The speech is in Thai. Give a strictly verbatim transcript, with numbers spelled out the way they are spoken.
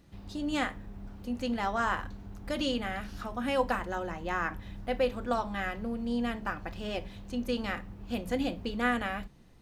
ที่เนี่ยจริงๆแล้วอ่ะก็ดีนะเขาก็ให้โอกาสเราหลายอย่างได้ไปทดลองงานนู่นนี่นั่นต่างประเทศจริงๆอ่ะเห็นฉันเห็นปีหน้านะ